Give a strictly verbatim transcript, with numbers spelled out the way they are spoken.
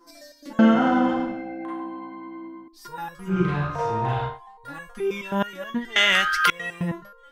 Sabiha sila na piyayan hetken